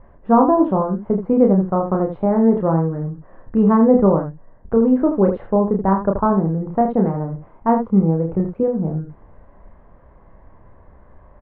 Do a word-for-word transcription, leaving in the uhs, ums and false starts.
Jean Valjean had seated himself on a chair in the drawing-room, behind the door, the leaf of which folded back upon him in such a manner as to nearly conceal him.